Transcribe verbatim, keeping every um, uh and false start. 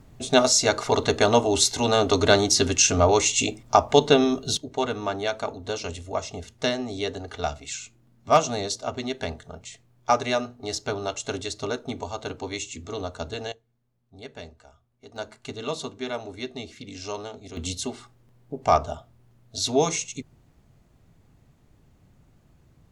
nas jak fortepianową strunę do granicy wytrzymałości, a potem z uporem maniaka uderzać właśnie w ten jeden klawisz. Ważne jest, aby nie pęknąć. Adrian, niespełna czterdziestoletni bohater powieści Bruna Kadyny, nie pęka. Jednak kiedy los odbiera mu w jednej chwili żonę i rodziców, upada. Złość i